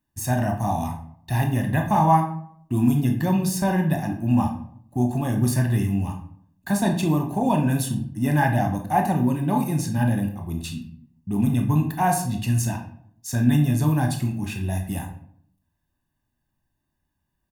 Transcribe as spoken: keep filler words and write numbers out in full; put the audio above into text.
sarrafawa ta hanyar dafawa domin ya gamsar da al'umma ko kuma ya gusar da yunwa. Kasancewar kowannensu yana da buƙatar wani nau'in sinadarin abinci domin ya bunƙasa jikinsa sannan ya zauna cikin ƙoshin lafiya.